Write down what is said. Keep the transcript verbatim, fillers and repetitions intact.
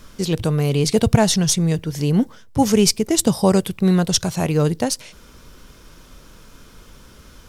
τις λεπτομέρειες για το πράσινο σημείο του Δήμου που βρίσκεται στο χώρο του Τμήματος Καθαριότητας